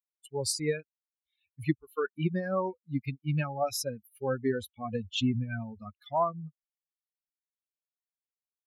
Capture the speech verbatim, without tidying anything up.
we'll see it. If you prefer email, you can email us at four beers pod at gmail dot com.